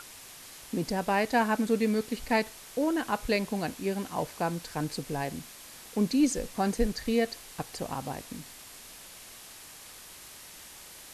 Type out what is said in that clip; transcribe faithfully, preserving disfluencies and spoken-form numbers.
Mitarbeiter haben so die Möglichkeit, ohne Ablenkung an ihren Aufgaben dran zu bleiben und diese konzentriert abzuarbeiten.